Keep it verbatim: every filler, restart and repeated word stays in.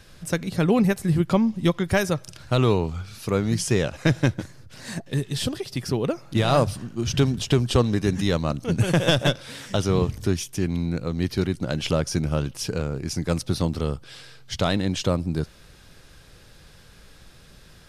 Jetzt sage ich Hallo und herzlich willkommen, Jockel Kaiser. Hallo, freue mich sehr. Ist schon richtig so, oder? Ja, stimmt, stimmt schon mit den Diamanten. Also durch den Meteoriteneinschlag sind halt, äh, ist ein ganz besonderer Stein entstanden, der